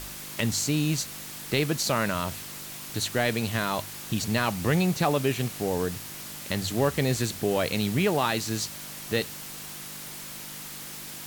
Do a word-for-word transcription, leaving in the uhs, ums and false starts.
and sees David Sarnoff describing how he's now bringing television forward and is working as his boy, and he realizes that